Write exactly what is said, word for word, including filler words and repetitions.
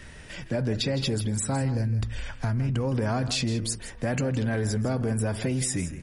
that the church has been silent amid all the hardships that ordinary Zimbabweans are facing.